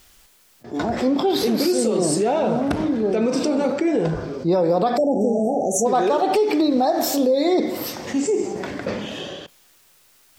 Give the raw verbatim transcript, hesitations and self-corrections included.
Ja, in Brussels. In Brussels, ja. Oh, dat moet het toch nog kunnen? Ja, ja, dat kan ik wel. Maar dat kan ik niet, mensen, nee.